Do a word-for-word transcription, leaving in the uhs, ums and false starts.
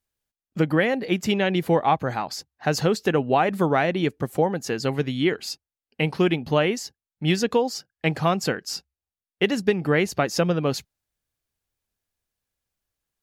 The Grand eighteen ninety-four Opera House has hosted a wide variety of performances over the years, including plays, musicals, and concerts. It has been graced by some of the most